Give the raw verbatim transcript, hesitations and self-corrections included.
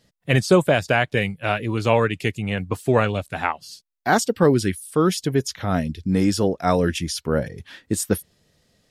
And it's so fast acting, uh, it was already kicking in before I left the house. Astepro is a first of its kind nasal allergy spray. It's the